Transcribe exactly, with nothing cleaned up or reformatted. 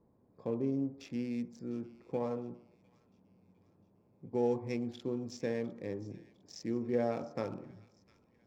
Colin Qi Zhe Quan, Goh Heng Soon Sam and Sylvia Tan